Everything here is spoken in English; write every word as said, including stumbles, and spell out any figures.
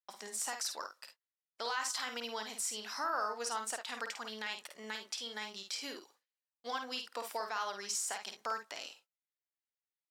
than sex work. The last time anyone had seen her was on September twenty-ninth, nineteen ninety-two, one week before Valerie's second birthday.